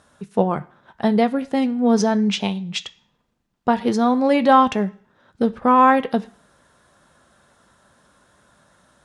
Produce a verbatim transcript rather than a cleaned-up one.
before, and everything was unchanged. But his only daughter, the pride of